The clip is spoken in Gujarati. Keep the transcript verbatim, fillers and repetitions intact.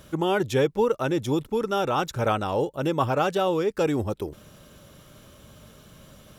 નિર્માણ જયપુર અને જોધપુરના રાજઘરાનાઓ અને મહારાજાઓએ કર્યું હતું.